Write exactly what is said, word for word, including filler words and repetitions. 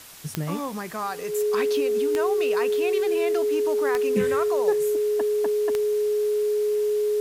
Miss May? Oh my God, it's, I can't, you know me, I can't even handle people cracking their knuckles.